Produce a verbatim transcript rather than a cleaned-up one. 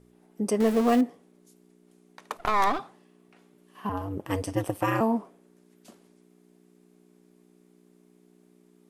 And another one. R. Um, and another vowel.